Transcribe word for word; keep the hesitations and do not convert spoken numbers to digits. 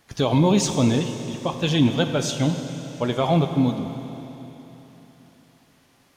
L'acteur Maurice Ronet, il partageait une vraie passion pour les varans de Komodo.